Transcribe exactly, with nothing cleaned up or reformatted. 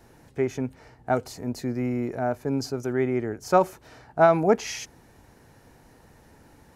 Patient out into the uh, fins of the radiator itself, um, which